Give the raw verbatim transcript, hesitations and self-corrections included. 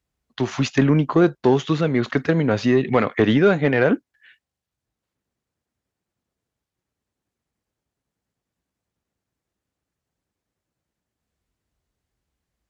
¿Tú fuiste el único de todos tus amigos que terminó así, de- bueno, herido en general?